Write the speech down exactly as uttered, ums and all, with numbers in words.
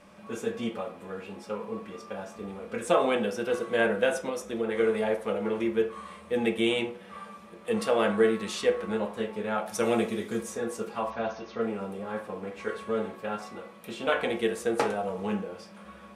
This is a debug version, so it wouldn't be as fast anyway. But it's on Windows, it doesn't matter. That's mostly when I go to the iPhone. I'm going to leave it in the game until I'm ready to ship, and then I'll take it out because I want to get a good sense of how fast it's running on the iPhone, make sure it's running fast enough. Because you're not going to get a sense of that on Windows.